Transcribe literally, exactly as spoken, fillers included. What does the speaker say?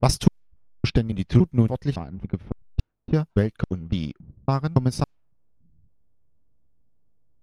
Was tun denn die Tut nun sportlich Weltcup und wie waren Kommissar